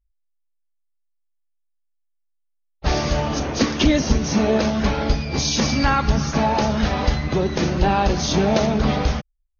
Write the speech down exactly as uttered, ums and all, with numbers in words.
Kiss and tell, it's just not my style, but the night is young.